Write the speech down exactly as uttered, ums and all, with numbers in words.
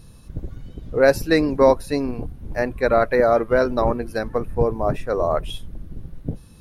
Wrestling, boxing, and karate are well-known examples for martial arts.